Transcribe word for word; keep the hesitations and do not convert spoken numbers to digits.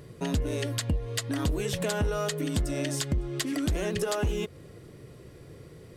Now which kind love be this? You enter in.